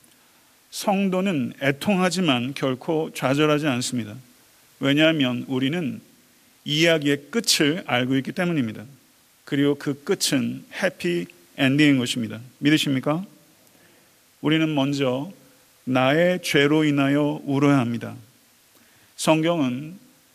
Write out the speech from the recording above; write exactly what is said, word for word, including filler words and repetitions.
성도는 애통하지만 결코 좌절하지 않습니다. 왜냐하면 우리는 이야기의 끝을 알고 있기 때문입니다. 그리고 그 끝은 해피 엔딩인 것입니다. 믿으십니까? 우리는 먼저 나의 죄로 인하여 울어야 합니다. 성경은